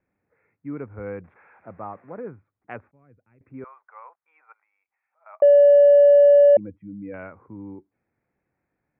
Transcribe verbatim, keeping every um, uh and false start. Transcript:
You would have heard about what is, as far as I P Os go, easily uh, Jumia, who